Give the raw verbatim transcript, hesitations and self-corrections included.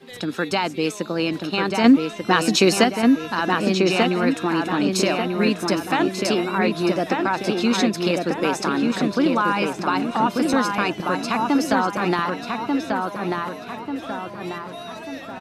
him for dead, basically, in Canton, Massachusetts, uh, Massachusetts, in January of twenty twenty-two. Reed's defense team argued that the prosecution's case was based on complete lies by officers trying to protect themselves and that protect themselves and that protect themselves and that.